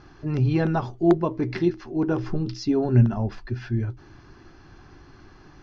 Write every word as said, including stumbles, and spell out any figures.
Hier nach Oberbegriff oder Funktionen aufgeführt.